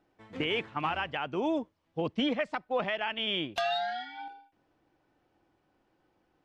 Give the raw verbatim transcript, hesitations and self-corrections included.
देख हमारा जादू, होती है सबको हैरानी।